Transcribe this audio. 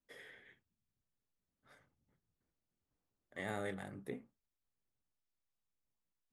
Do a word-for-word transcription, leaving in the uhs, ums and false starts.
Adelante.